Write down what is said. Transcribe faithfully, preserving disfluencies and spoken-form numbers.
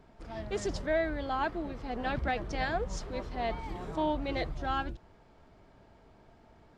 Yes, it's very reliable. We've had no breakdowns. We've had four minute driver